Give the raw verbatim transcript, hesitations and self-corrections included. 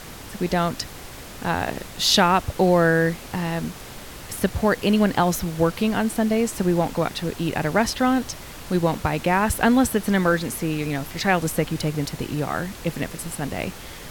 So we don't uh, shop or um, support anyone else working on Sundays. So we won't go out to eat at a restaurant. We won't buy gas unless it's an emergency. You know, if your child is sick, you take them to the E R, if and if it's a Sunday.